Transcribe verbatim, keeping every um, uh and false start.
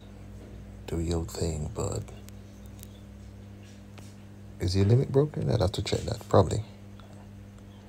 Do your thing, bud. Is your limit broken? I'd have to check that, probably.